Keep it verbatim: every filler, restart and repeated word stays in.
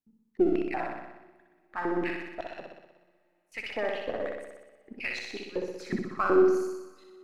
the uh, underneath the secure shirts because she was too close